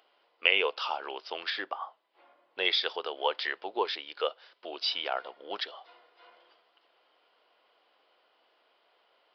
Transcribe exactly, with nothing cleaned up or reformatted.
没有踏入宗师榜。那时候的我只不过是一个不起眼的武者。